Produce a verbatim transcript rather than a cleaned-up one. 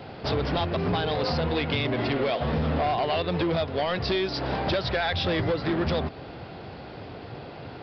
So it's not the final assembly game, if you will. Uh, a lot of them do have warranties. Jessica actually was the original